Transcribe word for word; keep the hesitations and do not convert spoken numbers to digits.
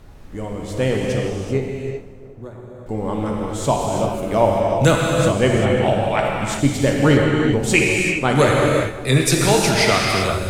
Y'all understand what y'all get? Right. Going, I'm not gonna soften it up for y'all. No. So they be like, oh, like, you speak that real. You don't see it. Like, right. And it's a culture shock for them.